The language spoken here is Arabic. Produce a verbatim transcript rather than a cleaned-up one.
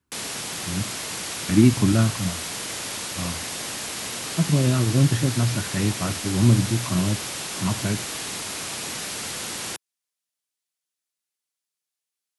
تمام، فدي كلّها قناعات. آه. فترة يعني لو أنت شايف نَفْسك خايف وعايز تقول وهُم بيدّوك قنوات القناة بتاعتهم